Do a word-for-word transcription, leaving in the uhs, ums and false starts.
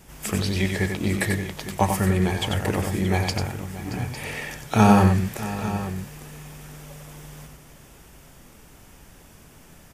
For instance, you could you could offer me metta, I could offer you metta. Um, um,